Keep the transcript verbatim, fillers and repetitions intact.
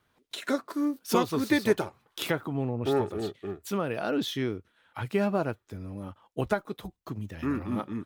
企画枠で出た企画ものの人たち、うんうんうん、つまりある種秋葉原っていうのがオタク特区みたいなのが